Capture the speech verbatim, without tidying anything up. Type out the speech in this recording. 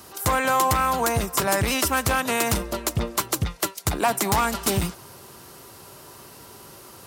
Follow one way till I reach my journey. I like the one K.